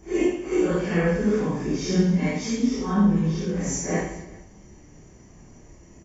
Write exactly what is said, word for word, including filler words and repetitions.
Your character from fiction can change one major aspect